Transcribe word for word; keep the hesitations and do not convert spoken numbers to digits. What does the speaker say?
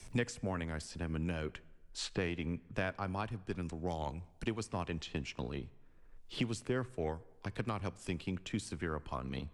Next morning, I sent him a note stating that I might have been in the wrong, but it was not intentionally. He was therefore, I could not help thinking, too severe upon me.